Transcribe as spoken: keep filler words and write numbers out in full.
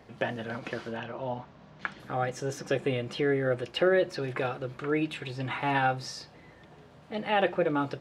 bend it. I don't care for that at all. Alright, so this looks like the interior of the turret. So we've got the breech, which is in halves. An adequate amount of